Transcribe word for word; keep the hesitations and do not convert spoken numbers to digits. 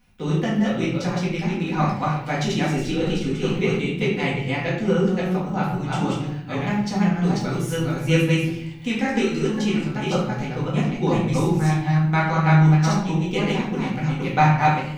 Túi tân ở bên trong trên đêm bị hỏng hoạn và chưa kịp sửa chữa thì chú Tiểu biết đến việc này nhé. Đã thừa hương đã phóng hỏa ngôi chùa ở năm trăm tuổi Bảo Dương ở riêng mình. Kim Cát biểu tượng chỉ là tác phẩm thành công nhất của Miss Ma, mà còn là một trong những cái đẹp của nền văn học Nhật Bản.